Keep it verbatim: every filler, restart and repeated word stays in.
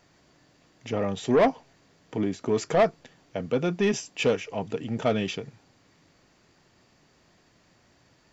Jalan Surau, Police Coast Guard, and Baptist Church of the Incarnation.